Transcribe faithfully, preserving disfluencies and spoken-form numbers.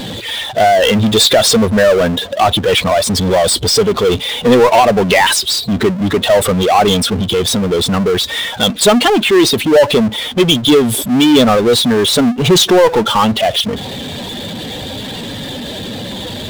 uh, and he discussed some of Maryland occupational licensing laws specifically, and there were audible gasps. You could you could tell from the audience when he gave some of those numbers. Um, so I'm kind of curious if you all can maybe give me and our listeners some historical context.